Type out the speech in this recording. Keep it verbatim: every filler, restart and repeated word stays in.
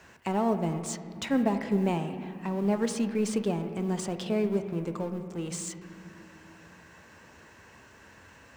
At all events, turn back who may, I will never see Greece again unless I carry with me the Golden Fleece.